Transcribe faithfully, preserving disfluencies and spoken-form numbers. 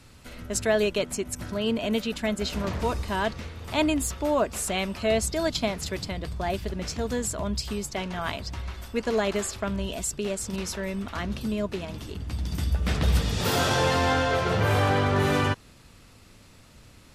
Australia gets its clean energy transition report card. And in sport, Sam Kerr still a chance to return to play for the Matildas on Tuesday night. With the latest from the S B S Newsroom, I'm Camille Bianchi.